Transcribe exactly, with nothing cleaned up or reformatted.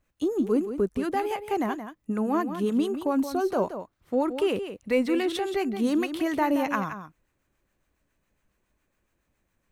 ᱤᱧ ᱵᱟᱹᱧ ᱯᱟᱹᱛᱭᱟᱹᱣ ᱫᱟᱲᱮᱭᱟᱜ ᱠᱟᱱᱟ ᱱᱚᱶᱟ ᱜᱮᱢᱤᱝ ᱠᱚᱱᱥᱳᱞ ᱫᱚ ᱯᱷᱳᱨ ᱠᱮ ᱨᱮᱡᱳᱞᱤᱭᱩᱥᱚᱱ ᱨᱮ ᱜᱮᱢ ᱮ ᱠᱷᱮᱞ ᱫᱟᱲᱮᱭᱟᱜᱼᱟ ᱾